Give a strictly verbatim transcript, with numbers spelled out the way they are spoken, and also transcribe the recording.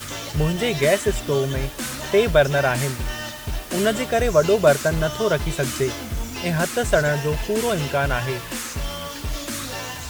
मुंहिंजे gas stove में टे बर्नर आहिनि। उन जे करे वॾो बर्तन नथो रखी सघिजे ऐं हथ सड़ण जो पूरो इम्कान आहे।